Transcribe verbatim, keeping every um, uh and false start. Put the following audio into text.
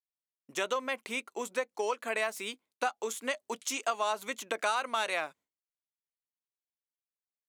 ਜਦੋਂ ਮੈਂ ਠੀਕ ਉਸ ਦੇ ਕੋਲ ਖੜਿਆ ਸੀ ਤਾਂ ਉਸ ਨੇ ਉੱਚੀ ਆਵਾਜ਼ ਵਿੱਚ ਡਕਾਰ ਮਾਰਿਆ।